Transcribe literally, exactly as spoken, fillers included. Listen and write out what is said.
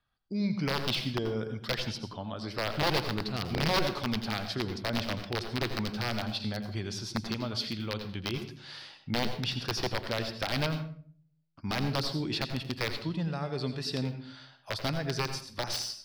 unglaublich viele Impressions bekommen. Also ich war nur der Kommentar. Nur der Kommentar, Entschuldigung, es war nicht mal ein Post, nur der Kommentar. Da habe ich gemerkt, okay, das ist ein Thema, das viele Leute bewegt. Mich interessiert auch gleich deine Meinung dazu. Ich habe mich mit der Studienlage so ein bisschen auseinandergesetzt, was